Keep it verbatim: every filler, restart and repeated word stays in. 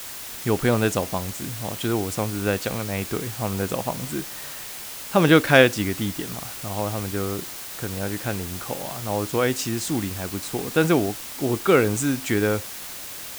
有朋友在找房子哦，就是我上次在讲的那一对，他们在找房子，他们就开了几个地点嘛，然后他们就可能要去看林口啊，然后我说，哎、欸，其实树林还不错，但是我我个人是觉得